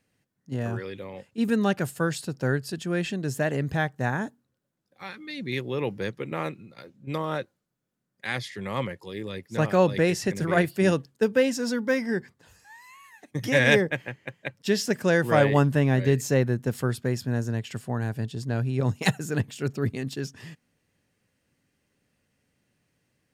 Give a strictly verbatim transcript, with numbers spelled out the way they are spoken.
Yeah. I really don't. Even like a first to third situation, does that impact that? Uh, maybe a little bit, but not not astronomically. Like, it's not like, oh, like base hit the right field. The bases are bigger. Get here. Just to clarify right, one thing, I right. did say that the first baseman has an extra four and a half inches. No, he only has an extra three inches.